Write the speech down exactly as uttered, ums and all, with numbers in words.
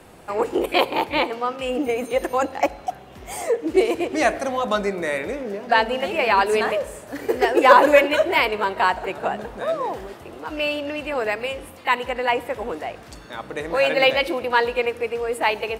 මම ඉන්නේ විදියට හොඳයි. මේ මේ ඇත්තටම මම බඳින්නේ නැහැ නේ. බඳින්න තියා යාළු වෙන්නේ. යාළු වෙන්නෙත් නැහැ නේ මං කාත් එක්කවත්. මම මේ ඉන්න විදිය හොඳයි. මේ තනිකර ලයිෆ් එක හොඳයි. අපිට එහෙම ඔය ඉඳලා ඉන්න චූටි මල්ලි කෙනෙක් ඉතින් ওই සයිඩ් එකේ